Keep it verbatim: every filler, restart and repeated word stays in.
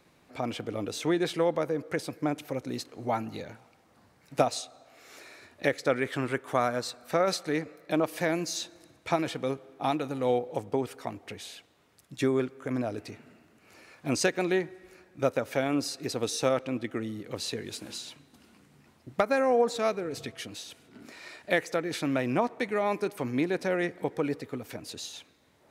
punishable under Swedish law by the imprisonment for at least one year. Thus, extradition requires, firstly, an offence punishable under the law of both countries, dual criminality, and secondly, that the offence is of a certain degree of seriousness. But there are also other restrictions. Extradition may not be granted for military or political offences.